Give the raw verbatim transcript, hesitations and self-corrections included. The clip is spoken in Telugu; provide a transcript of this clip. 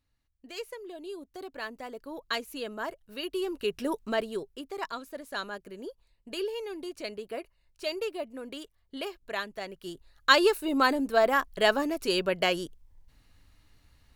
దేశంలోని ఉత్తర ప్రాంతాలకు ఐసీఎంఆర్, వీటీఎం కిట్లు మరియు ఇతర అవసర సామాగ్రిని ఢిల్లీ నుండి చండీగఢ్, చండీగఢ్ నుండి లెహ్ ప్రాంతానికి ఐఎఫ్ విమానం ద్వారా రవాణా చేయబడ్డాయి.